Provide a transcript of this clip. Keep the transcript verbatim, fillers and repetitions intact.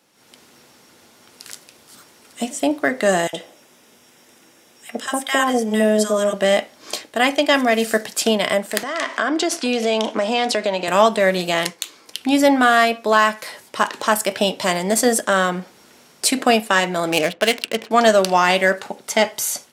I think we're good. I puffed out his nose a little bit, but I think I'm ready for patina. And for that, I'm just using, my hands are going to get all dirty again, I'm using my black Posca paint pen, and this is um, two point five millimeters, but it, it's one of the wider tips.